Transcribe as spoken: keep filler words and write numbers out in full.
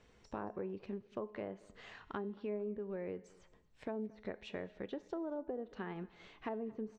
spot where you can focus on hearing the words from Scripture for just a little bit of time, having some